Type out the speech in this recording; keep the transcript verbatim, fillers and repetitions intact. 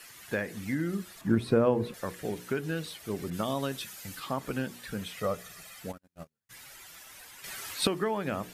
that you yourselves are full of goodness, filled with knowledge, and competent to instruct one another. So growing up,